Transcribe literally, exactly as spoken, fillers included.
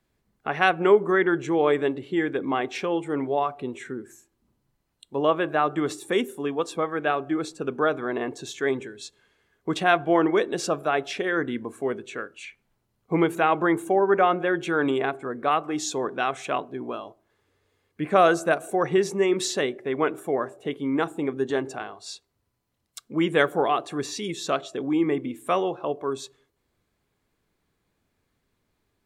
I have no greater joy than to hear that my children walk in truth. Beloved, thou doest faithfully whatsoever thou doest to the brethren and to strangers, which have borne witness of thy charity before the church, whom if thou bring forward on their journey after a godly sort, thou shalt do well. Because that for his name's sake they went forth, taking nothing of the Gentiles. We therefore ought to receive such that we may be fellow helpers